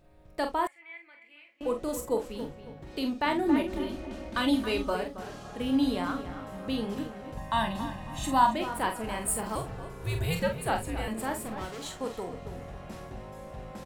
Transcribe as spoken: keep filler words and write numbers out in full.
तपासण्यांमध्ये otoscopy, tympanometry आणि weber, रिनिया, Bing आणि Schwabach चाचण्यांसह विभेदक चाचण्यांचा समावेश होतो.